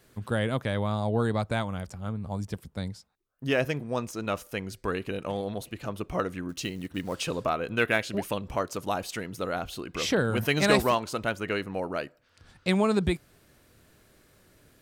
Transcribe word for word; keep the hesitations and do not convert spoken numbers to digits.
Great. Okay. Well, I'll worry about that when I have time and all these different things. Yeah, I think once enough things break and it almost becomes a part of your routine, you can be more chill about it. And there can actually be fun parts of live streams that are absolutely broken. Sure. When things and go th- wrong, sometimes they go even more right. And one of the big